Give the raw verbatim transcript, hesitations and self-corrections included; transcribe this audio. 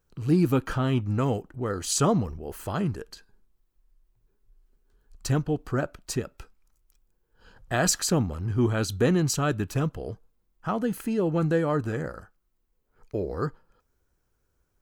Leave a kind note where someone will find it. Temple Prep Tip. Ask someone who has been inside the temple how they feel when they are there. Or,